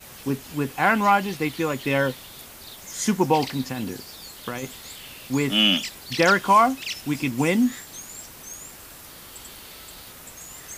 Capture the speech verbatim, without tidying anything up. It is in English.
With with Aaron Rodgers, they feel like they're Super Bowl contenders, right? With mm. Derek Carr, we could win.